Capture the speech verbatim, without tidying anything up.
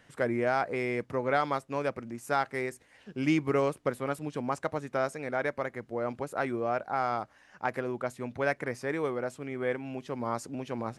buscaría eh, programas, ¿no?, de aprendizajes, libros, personas mucho más capacitadas en el área para que puedan pues ayudar a, a que la educación pueda crecer y volver a su nivel mucho más, mucho más